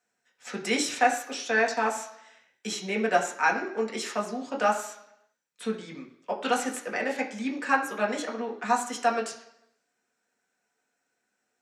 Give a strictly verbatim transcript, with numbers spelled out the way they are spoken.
für dich festgestellt hast, ich nehme das an und ich versuche das zu lieben. Ob du das jetzt im Endeffekt lieben kannst oder nicht, aber du hast dich damit